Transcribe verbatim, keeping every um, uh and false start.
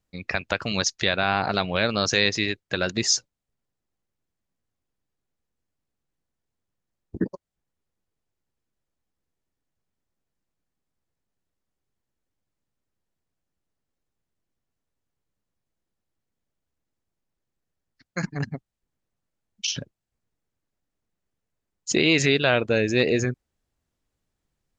Me encanta como espiar a, a la mujer, no sé si te la has visto. Sí, sí, la verdad, ese, ese,